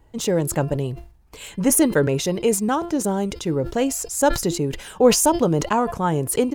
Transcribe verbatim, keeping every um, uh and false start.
Insurance Company. This information is not designed to replace, substitute, or supplement our clients' individual